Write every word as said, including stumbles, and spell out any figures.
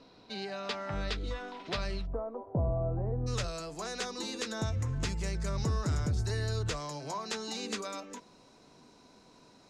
Yeah, alright, yeah. Why you tryna fall in love when I'm leaving out? You can't come around, still don't wanna leave you out.